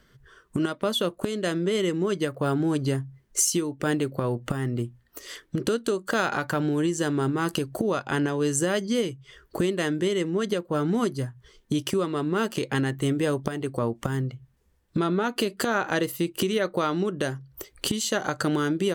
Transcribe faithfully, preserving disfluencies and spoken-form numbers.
Unapaswa kwenda mbele moja kwa moja, sio upande kwa upande. Mtoto Kaa akamuuliza mamake kuwa anawezaje kwenda mbele moja kwa moja ikiwa mamake anatembea upande kwa upande. Mamake Kaa alifikiria kwa muda, kisha akamwambia